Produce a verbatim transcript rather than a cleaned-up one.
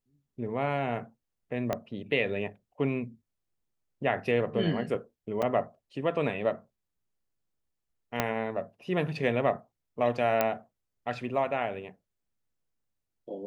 หรือว่าเป็นแบบผีเปรตอะไรเงี้ยคุณอยากเจอแบบตัอืมวไหนมากที่สุดหรือว่าแบบคิดว่าตัวไหนแบบอ่าแบบที่มันเผชิญแล้วแบบเราจะเอาชีวิตรอดได้อะไรเงี้ย